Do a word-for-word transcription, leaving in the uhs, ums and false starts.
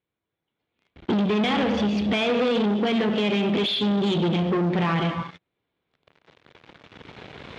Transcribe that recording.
Il denaro si spese in quello che era imprescindibile comprare.